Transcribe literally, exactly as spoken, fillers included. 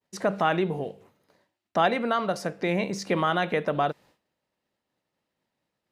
इसका तालिब हो, तालिब नाम रख सकते हैं इसके माना के एतबार